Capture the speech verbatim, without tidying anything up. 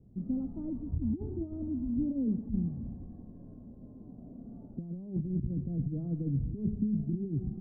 Ela faz o segundo ano de direito. Carol vem fantasiada de Sophie Gris.